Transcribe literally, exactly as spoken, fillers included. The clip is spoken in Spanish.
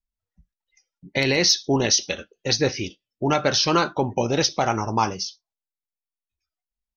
Él es un Esper, es decir, una persona con poderes paranormales.